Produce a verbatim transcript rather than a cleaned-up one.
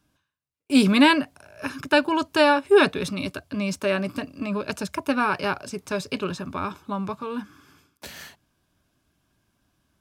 ihminen tai kuluttaja hyötyisi niitä, niistä ja niiden, niin kuin, että se olisi kätevää ja sitten se olisi edullisempaa lompakolle.